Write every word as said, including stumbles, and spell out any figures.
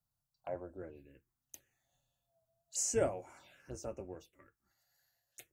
I regretted it. So, that's not the worst part.